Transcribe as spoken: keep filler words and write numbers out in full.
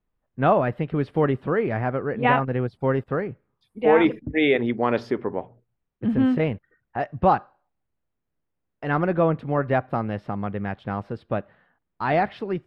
No, I think it was forty-three. I have it written yeah. down that it was forty-three. forty-three, yeah. And he won a Super Bowl. It's mm-hmm. insane. Uh, but, and I'm going to go into more depth on this on Monday Match Analysis, but I actually